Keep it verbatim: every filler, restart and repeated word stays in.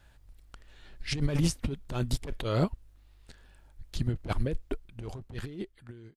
J'ai ma liste d'indicateurs qui me permettent de repérer le